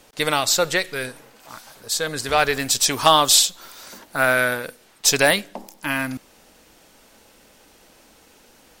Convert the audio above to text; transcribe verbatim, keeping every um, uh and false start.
Given our subject, the, the sermon is divided into two halves uh, today, and